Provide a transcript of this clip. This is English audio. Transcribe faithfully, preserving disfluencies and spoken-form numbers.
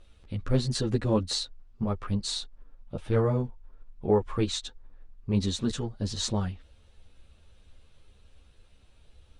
In presence of the gods, my prince, a pharaoh or a priest means as little as a slave.